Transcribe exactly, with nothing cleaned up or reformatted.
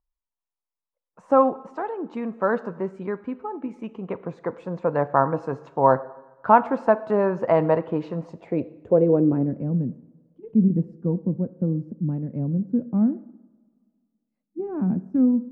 So, starting June first of this year, people in B C can get prescriptions from their pharmacist for contraceptives and medications to treat twenty-one minor ailments. Can you give me the scope of what those minor ailments are? Yeah, so